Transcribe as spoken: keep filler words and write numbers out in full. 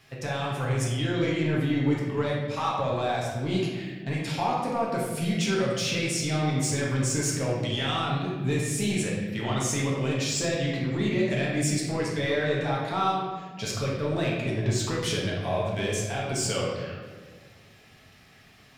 Down for his yearly interview with Greg Papa last week, and he talked about the future of Chase Young in San Francisco beyond this season. If you want to see what Lynch said, you can read it at N B C Sports Bay Area dot com. Just click the link in the description of this episode.